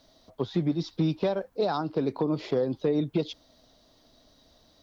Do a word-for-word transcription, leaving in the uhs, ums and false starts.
possibili speaker e anche le conoscenze e il piacere